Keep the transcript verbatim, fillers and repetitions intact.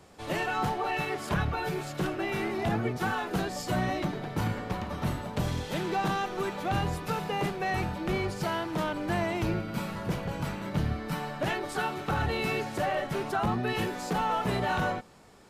It always happens to me every time the same. In God we trust, but they make me sign my name. Then somebody said it's all been sorted out.